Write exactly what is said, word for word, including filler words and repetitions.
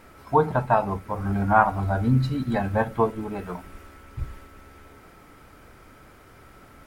Fue tratado por Leonardo da Vinci y Alberto Durero.